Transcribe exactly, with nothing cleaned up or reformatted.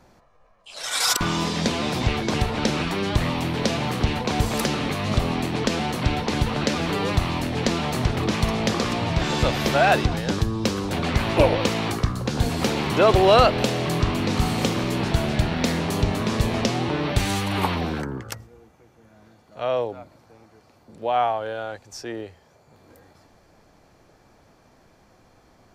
That's a fatty, man. Oh. Double up. Oh, wow, yeah, I can see.